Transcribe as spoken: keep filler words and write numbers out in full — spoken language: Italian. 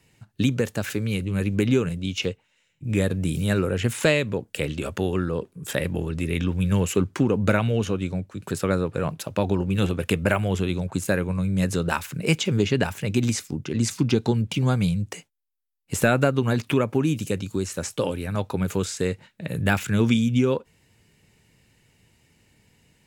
libertà femminile, di una ribellione, dice Gardini. Allora c'è Febo, che è il dio Apollo. Febo vuol dire il luminoso, il puro, bramoso di conquistare, in questo caso però so, poco luminoso perché bramoso di conquistare con in mezzo Dafne. E c'è invece Dafne che gli sfugge, gli sfugge continuamente. È stata data una lettura politica di questa storia, no? Come fosse eh, Dafne Ovidio.